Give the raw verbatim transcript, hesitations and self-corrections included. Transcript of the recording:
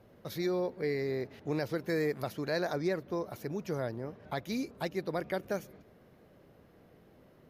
Ha sido eh, una suerte de basural abierto hace muchos años. Aquí hay que tomar cartas